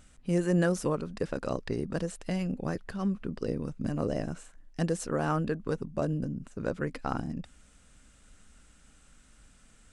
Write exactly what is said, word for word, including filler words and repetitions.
He is in no sort of difficulty, but is staying quite comfortably with Menelaus, and is surrounded with abundance of every kind.